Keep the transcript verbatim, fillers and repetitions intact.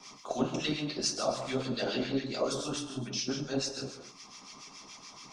Grundlegend ist dafür in der Regel die Ausrüstung mit Schwimmweste.